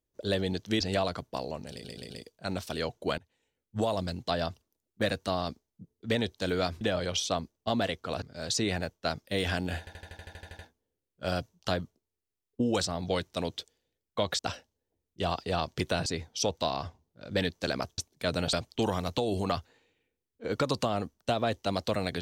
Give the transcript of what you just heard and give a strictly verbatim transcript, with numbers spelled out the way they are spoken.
levinnyt Viisen jalkapallon eli, eli, eli N F L-joukkueen valmentaja vertaa venyttelyä video, jossa amerikkalaiset siihen, että ei hän tai U S A on voittanut kaksita ja, ja pitäisi sotaa venyttelemättä käytännössä turhana touhuna. Katsotaan, tämä väittämä todennäköisesti